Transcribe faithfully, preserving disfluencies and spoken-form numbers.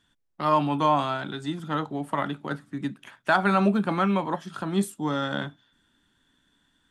اه موضوع لذيذ، خلي بالك وفر عليك وقت كتير جدا. انت عارف ان انا ممكن كمان ما بروحش الخميس و...